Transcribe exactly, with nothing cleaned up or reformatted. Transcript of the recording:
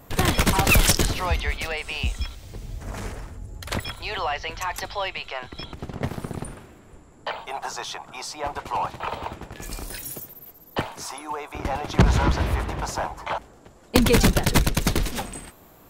Hostiles destroyed your U A V. Utilizing T A C deploy beacon. In position. E C M deployed. C U A V energy reserves at fifty percent. Engaging battery.